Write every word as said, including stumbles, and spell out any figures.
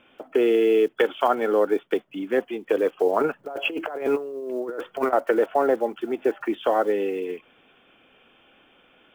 pe persoanelor respective prin telefon. La cei care nu răspund la telefon le vom trimite scrisoare